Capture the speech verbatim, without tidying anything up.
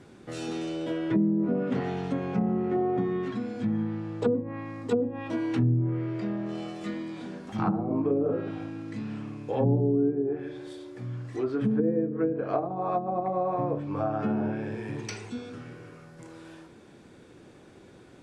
Amber always was a favorite of mine.